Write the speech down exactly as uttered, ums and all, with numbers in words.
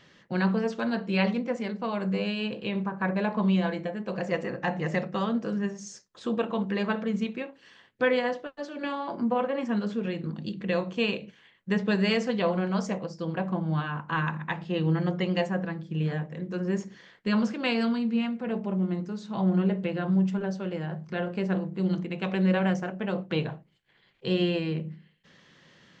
Una cosa es cuando a ti alguien te hacía el favor de empacar de la comida, ahorita te toca así hacer, a ti hacer todo, entonces es súper complejo al principio, pero ya después uno va organizando su ritmo y creo que después de eso ya uno no se acostumbra como a, a, a que uno no tenga esa tranquilidad. Entonces, digamos que me ha ido muy bien, pero por momentos a uno le pega mucho la soledad. Claro que es algo que uno tiene que aprender a abrazar, pero pega. Eh,